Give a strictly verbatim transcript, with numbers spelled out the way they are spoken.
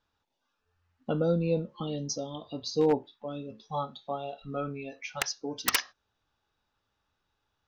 Ammonium ions are absorbed by the plant via ammonia transporters.